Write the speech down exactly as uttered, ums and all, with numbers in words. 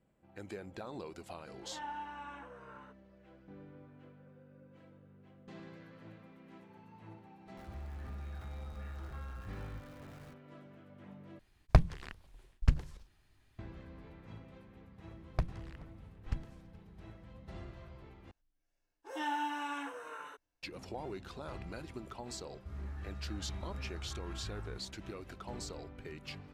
and then download the files. Of Huawei Cloud Management Console and choose Object Storage Service to go to Console page.